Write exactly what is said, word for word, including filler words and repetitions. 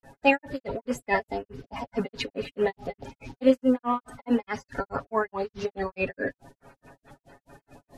therapy that we're discussing, the habituation method, it is not a master or noise generator.